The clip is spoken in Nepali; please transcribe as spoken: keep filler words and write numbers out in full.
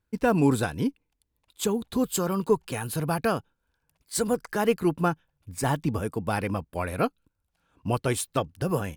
पिता मुरजानी चौथो चरणको क्यान्सरबाट चमत्कारिक रूपमा जाती भएको बारेमा पढेर म त स्तब्ध भएँ।